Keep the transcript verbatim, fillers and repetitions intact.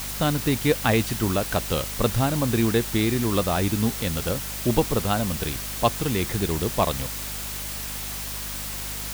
സംസ്ഥാനത്തേക്ക് അയച്ചിട്ടുള്ള കത്ത് പ്രധാനമന്ത്രിയുടെ പേരിലുള്ളതായിരുന്നു എന്നത് ഉപപ്രധാനമന്ത്രി പത്രലേഖകരോട് പറഞ്ഞു.